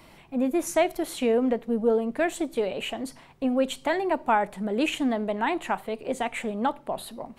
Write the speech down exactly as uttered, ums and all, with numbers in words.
And it is safe to assume that we will incur situations in which telling apart malicious and benign traffic is actually not possible.